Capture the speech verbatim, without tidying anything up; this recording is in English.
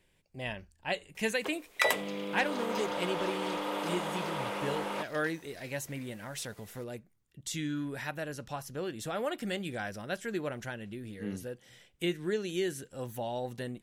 Man, I because I think I don't know that anybody is even built, or I guess maybe in our circle, for like to have that as a possibility. So I want to commend you guys on. That's really what I'm trying to do here. Mm. Is that it really is evolved, and